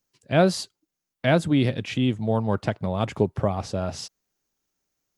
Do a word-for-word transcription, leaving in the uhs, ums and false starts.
as as we achieve more and more technological process,